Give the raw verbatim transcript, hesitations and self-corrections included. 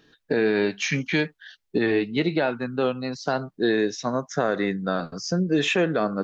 E, çünkü e, yeri geldiğinde örneğin sen e, sanat tarihindensin. E, şöyle anlatayım.